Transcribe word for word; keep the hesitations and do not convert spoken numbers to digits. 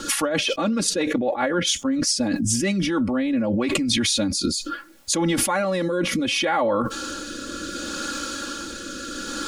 fresh, unmistakable Irish Spring scent zings your brain and awakens your senses. So when you finally emerge from the shower,